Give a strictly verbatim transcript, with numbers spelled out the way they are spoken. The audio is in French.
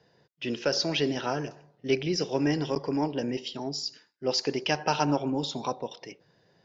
D'une façon générale, l'Église romaine recommande la méfiance lorsque des cas paranormaux sont rapportés.